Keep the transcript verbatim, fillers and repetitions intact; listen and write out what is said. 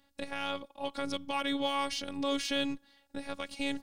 They have all kinds of body wash and lotion. And they have like hand